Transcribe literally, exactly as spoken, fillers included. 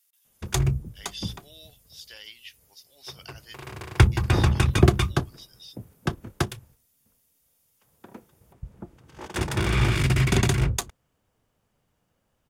A spore stage was also added in stall performances.